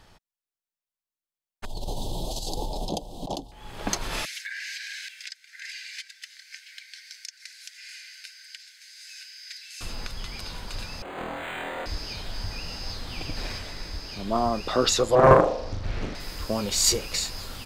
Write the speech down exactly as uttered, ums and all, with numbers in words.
Come on, Percival. twenty-six.